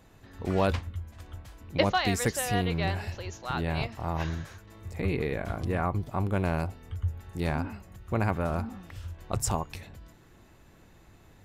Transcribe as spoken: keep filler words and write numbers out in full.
what if what I the ever sixteen say that again, please slap yeah, me. um hey uh, yeah, I'm I'm gonna yeah, I'm gonna have a a talk.